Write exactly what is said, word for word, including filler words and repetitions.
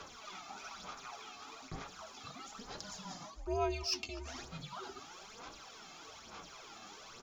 Ваюшки.